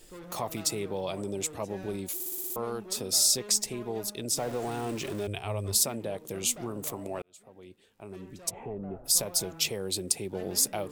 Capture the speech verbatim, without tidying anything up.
coffee table, and then there's probably four to six tables inside the lounge, and then out on the sun deck there's room for more. There's probably, I don't know, maybe ten sets of chairs and tables out